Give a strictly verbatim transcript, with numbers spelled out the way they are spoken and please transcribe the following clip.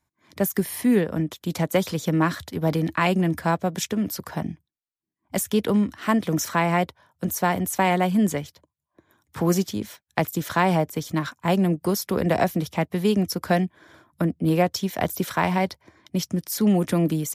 Das Gefühl und die tatsächliche Macht, über den eigenen Körper bestimmen zu können. Es geht um Handlungsfreiheit, und zwar in zweierlei Hinsicht. Positiv als die Freiheit, sich nach eigenem Gusto in der Öffentlichkeit bewegen zu können, und negativ als die Freiheit, nicht mit Zumutungen wie